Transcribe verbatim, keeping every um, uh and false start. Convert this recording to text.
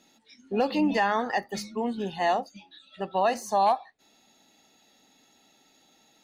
Looking down at the spoon he held, the boy saw